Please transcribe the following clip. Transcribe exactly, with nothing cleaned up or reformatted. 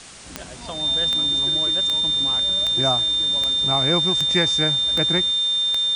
Ja, ik zal mijn best doen om er een mooie wedstrijd van te maken. Ja, nou heel veel succes, hè, Patrick.